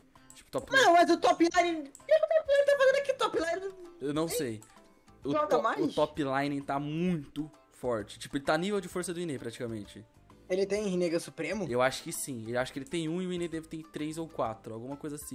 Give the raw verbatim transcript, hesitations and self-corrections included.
Tipo, top Não, mas o top line... O que o top line tá fazendo aqui? Top line... Eu não Ei, sei. O, to mais? o top line tá muito forte. Tipo, ele tá nível de força do Ine, praticamente. Ele tem Rinnegan Supremo? Eu acho que sim. Eu acho que ele tem um e o Ine deve ter três ou quatro. Alguma coisa assim.